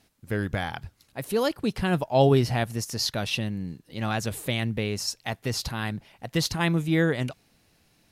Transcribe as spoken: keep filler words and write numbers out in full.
very bad. I feel like we kind of always have this discussion, you know, as a fan base at this time, at this time of year, and